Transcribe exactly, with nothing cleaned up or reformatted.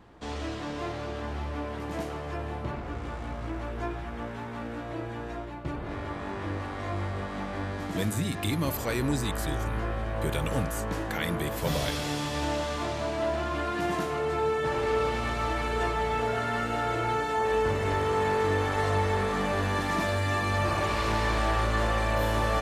Wenn Sie GEMA-freie Musik suchen, führt an uns kein Weg vorbei.